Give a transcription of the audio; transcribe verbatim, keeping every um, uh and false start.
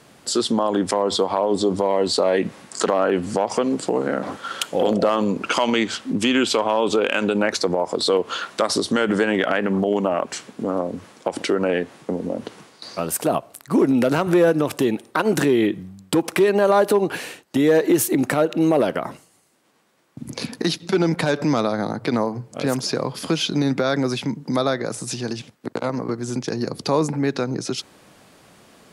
Letztes Mal ich war zu Hause, war seit drei Wochen vorher. Oh. Und dann komme ich wieder zu Hause Ende nächste Woche. So, das ist mehr oder weniger einen Monat äh, auf Tournee im Moment. Alles klar. Gut, und dann haben wir noch den André Dubke in der Leitung. Der ist im kalten Malaga. Ich bin im kalten Malaga, genau. Alles wir haben es ja auch frisch in den Bergen. Also ich, Malaga ist es sicherlich warm, aber wir sind ja hier auf tausend Metern. Hier ist es